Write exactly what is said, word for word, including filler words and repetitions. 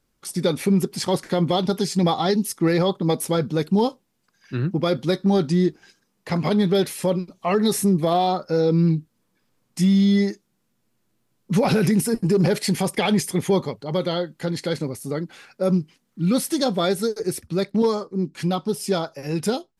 die dann fünfundsiebzig rauskamen, waren tatsächlich Nummer eins Greyhawk, Nummer zwei Blackmore. Mhm. Wobei Blackmore die Kampagnenwelt von Arneson war, ähm, die, wo allerdings in dem Heftchen fast gar nichts drin vorkommt. Aber da kann ich gleich noch was zu sagen. Ähm, lustigerweise ist Blackmore ein knappes Jahr älter